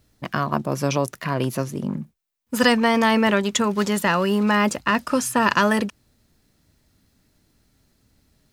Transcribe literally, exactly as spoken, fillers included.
alebo zožltkali zo zím. Zrejme najmä rodičov bude zaujímať, ako sa alergie